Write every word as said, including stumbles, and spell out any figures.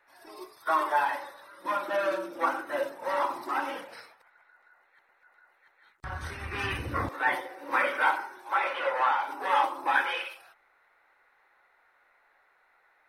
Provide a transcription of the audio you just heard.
当代我们玩的广泛，T V 来买了买着啊，广泛。